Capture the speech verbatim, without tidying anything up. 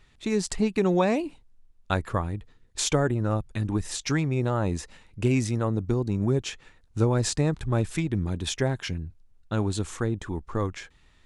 She is taken away?" I cried, starting up and with streaming eyes gazing on the building which, though I stamped my feet in my distraction, I was afraid to approach.